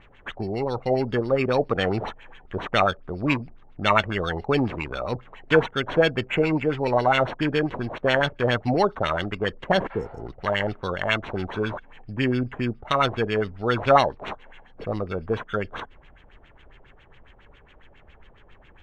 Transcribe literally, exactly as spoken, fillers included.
school or hold delayed openings to start the week. Not here in Quincy, though. District said the changes will allow students and staff to have more time to get tested and plan for absences due to positive results. Some of the district's